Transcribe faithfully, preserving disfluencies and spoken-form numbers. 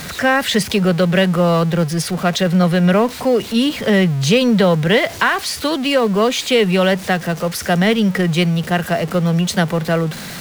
Wszystkiego dobrego, drodzy słuchacze, w nowym roku i e, dzień dobry, a w studio goście Wioletta Kakowska-Mering, dziennikarka ekonomiczna portalu